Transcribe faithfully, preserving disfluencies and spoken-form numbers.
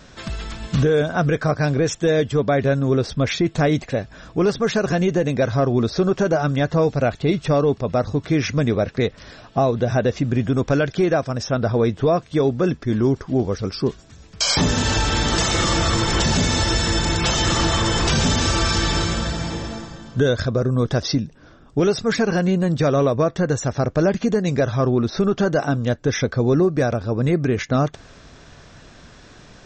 د امریکا کانګرس د جو بایدن ولسمشي تایید کړ. ولسمشر غنی د ننګرهار ولسونو ته د امنیت او پراختیايي چارو په برخو کې ژمنې ورکړې او د هدفي بریدونو په لړ کې د افغانستان د هوایي ځواک یو بل پیلوټ ووژل شو. د خبرونو تفصیل. ولسمشر غنی نن جلال آباد ته د سفر په لړ کې د ننګرهار ولسونو ته د امنیت د شکولو بیا رغونې برېښنا